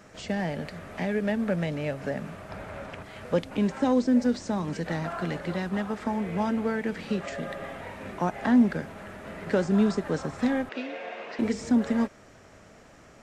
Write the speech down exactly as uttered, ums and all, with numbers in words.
child, I remember many of them. But in thousands of songs that I have collected, I have never found one word of hatred or anger, because the music was a therapy. I think it's something of